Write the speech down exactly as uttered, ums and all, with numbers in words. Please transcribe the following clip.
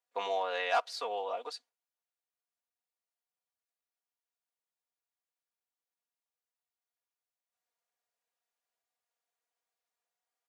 como de apps o algo así.